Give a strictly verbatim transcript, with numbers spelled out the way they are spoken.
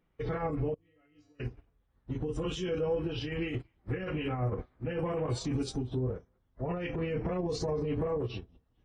hram dobiva izgled i potvrđuje da ovdje živi verni narod, ne varvarski bez kulture. Onaj koji je pravoslavni i pravočit,